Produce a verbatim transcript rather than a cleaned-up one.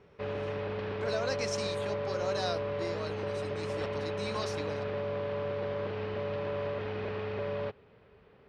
Pero la verdad que sí, yo por ahora veo algunos indicios positivos y bueno,